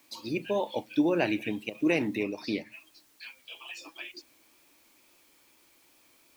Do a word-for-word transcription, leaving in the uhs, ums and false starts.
equipo obtuvo la licenciatura en Teología.